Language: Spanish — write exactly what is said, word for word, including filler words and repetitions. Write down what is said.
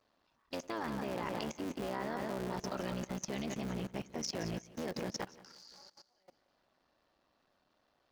Esta bandera es empleada por las organizaciones en manifestaciones y otros actos.